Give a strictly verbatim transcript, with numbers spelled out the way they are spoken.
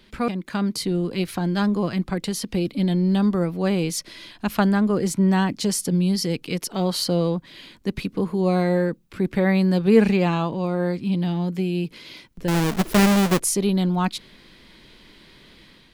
Pro can come to a fandango and participate in a number of ways. A fandango is not just the music. It's also the people who are preparing the birria, or, you know, the the, the family that's sitting and watching.